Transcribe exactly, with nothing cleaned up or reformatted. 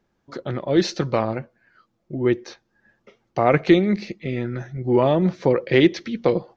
An oyster bar with parking in Guam for eight people.